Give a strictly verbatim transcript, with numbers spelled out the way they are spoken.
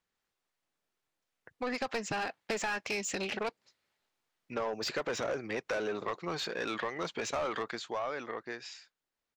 Música pesada, pesada que es el rock. No, música pesada es metal, el rock no es, el rock no es pesado, el rock es suave, el rock es